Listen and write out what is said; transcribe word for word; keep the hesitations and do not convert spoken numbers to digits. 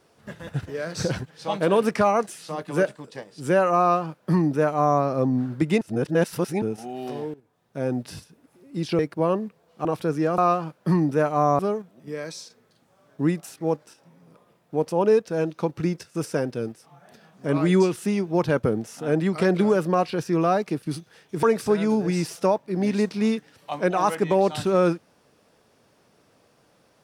Yes. And on the cards, psychological there, test. There are there are um, beginners for singles, and each take one, and after the other, there are other. Yes. Reads what what's on it and complete the sentence, and right. we will see what happens. And you can okay. do as much as you like. If you if it's for you, we stop immediately I'm and ask about. Uh,